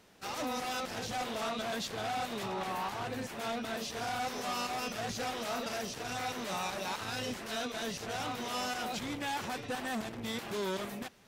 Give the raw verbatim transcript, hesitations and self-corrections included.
ما شاء الله ما شاء الله عرسنا ما شاء الله ما شاء الله ما شاء الله عرسنا ما شاء الله جينا حتى نهنيكم